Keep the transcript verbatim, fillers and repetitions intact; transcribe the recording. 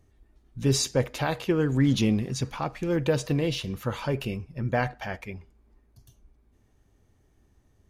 This spectacular region is a popular destination for hiking and backpacking.